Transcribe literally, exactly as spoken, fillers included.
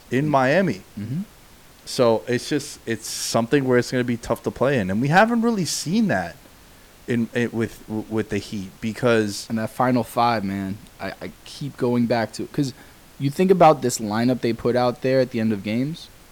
in Miami. Mm-hmm. So it's just it's something where it's going to be tough to play in, and we haven't really seen that in, in with with the Heat because and that final five, man, I, I keep going back to because you think about this lineup they put out there at the end of games.